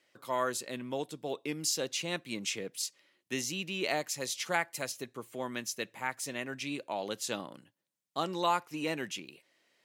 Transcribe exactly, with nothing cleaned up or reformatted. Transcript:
cars and multiple IMSA championships, the Z D X has track-tested performance that packs an energy all its own. Unlock the energy.